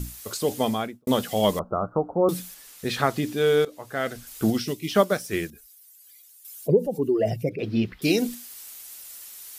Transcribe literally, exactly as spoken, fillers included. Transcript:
szokva már itt a nagy hallgatásokhoz, és hát itt ö, akár túl sok is a beszéd. A lopakodó lelkek egyébként